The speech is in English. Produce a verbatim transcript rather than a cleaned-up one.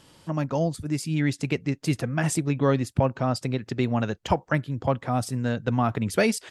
One of my goals for this year is to get this, is to massively grow this podcast and get it to be one of the top ranking podcasts in the, the marketing space.